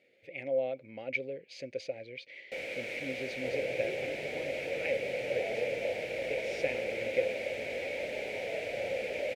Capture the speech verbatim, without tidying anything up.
analog modular synthesizers infuses music that quantifiably brings its sound and get it.